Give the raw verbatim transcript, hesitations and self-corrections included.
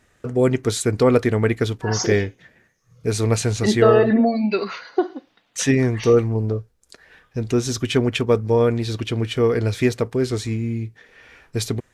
Bad Bunny, pues en toda Latinoamérica supongo que Así, es una en todo el sensación, mundo. sí, en todo el mundo. Entonces se escucha mucho Bad Bunny, se escucha mucho en las fiestas, pues así, este,